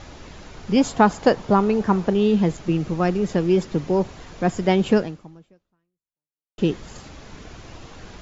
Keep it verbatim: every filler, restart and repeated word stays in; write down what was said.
This trusted plumbing company has been providing service to both residential and commercial clients for decades.